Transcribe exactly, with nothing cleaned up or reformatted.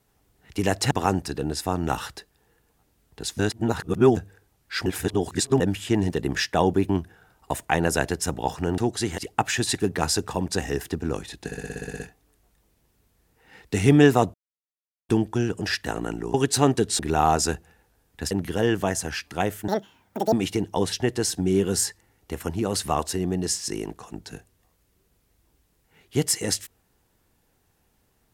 Die Laterne brannte, denn es war Nacht. Das Nachtgebühr schmilfte durch das Lämpchen hinter dem staubigen, auf einer Seite zerbrochenen, zog sich die abschüssige Gasse kaum zur Hälfte beleuchtete. Der Himmel war dunkel und sternenlos. Horizonte zum Glase, das ein grellweißer Streifen, unter dem ich den Ausschnitt des Meeres, der von hier aus wahrzunehmen ist, sehen konnte. Jetzt erst